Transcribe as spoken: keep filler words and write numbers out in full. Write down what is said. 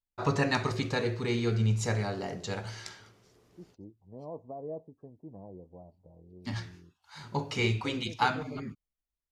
poterne approfittare pure io di iniziare a leggere. Sì, sì, ne ho svariati centinaia, guarda. E... Ok, quindi... Penso che am-